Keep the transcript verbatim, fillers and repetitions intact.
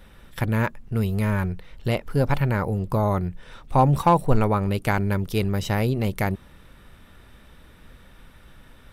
คณะหน่วยงานและเพื่อพัฒนาองค์กรพร้อมข้อควรระวังในการนำเกณฑ์มาใช้ในการ